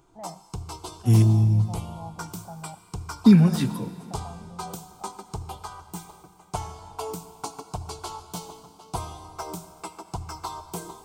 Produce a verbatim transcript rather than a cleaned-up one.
えー、日本のアフリカのえマジか